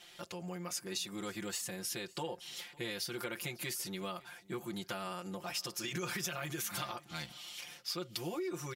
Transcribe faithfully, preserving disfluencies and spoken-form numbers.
だと思いますが、石黒博先生と、えー、それから研究室にはよく似たのが一ついるわけじゃないですか。はい、それどういうふう